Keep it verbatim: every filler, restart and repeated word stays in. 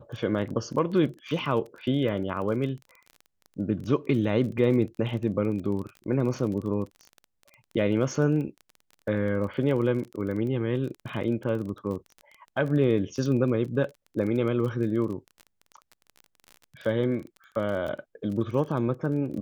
اتفق معاك، بس برضو في حو... في يعني عوامل بتزق اللعيب جامد ناحية البالون دور، منها مثلا بطولات. يعني مثلا آه، رافينيا ولام... ولامين يامال محققين تلات بطولات. قبل السيزون ده ما يبدأ لامين يامال واخد اليورو، فاهم؟ فالبطولات عامة